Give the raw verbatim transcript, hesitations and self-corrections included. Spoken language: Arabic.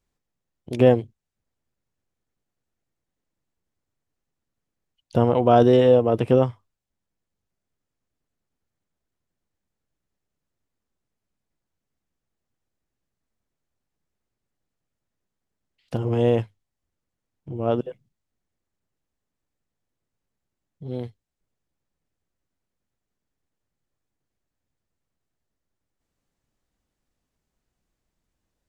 جامد. تمام، وبعدين بعد كده؟ تمام. وبعدين؟ مم.